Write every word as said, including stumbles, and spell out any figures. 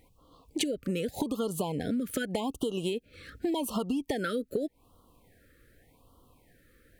جو اپنے خود غرضانہ مفادات کے لیے مذہبی تناؤ کو